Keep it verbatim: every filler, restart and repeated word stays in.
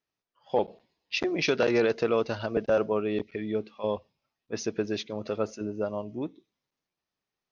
خب چه میشد اگر اطلاعات همه درباره پریودها مثل پزشک متخصص زنان بود؟